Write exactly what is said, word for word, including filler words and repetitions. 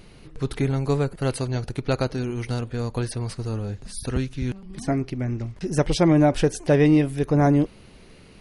Budki longowe, pracowniach, takie plakaty różne robią okolice Moskwy Torowej. Strojki. Pisanki będą. Zapraszamy na przedstawienie w wykonaniu